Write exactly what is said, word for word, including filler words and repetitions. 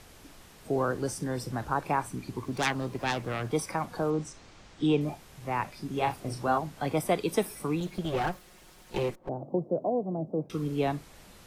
For listeners of my podcast and people who download the guide, there are discount codes in that P D F as well. Like I said, it's a free P D F. It's uh, posted all over my social media.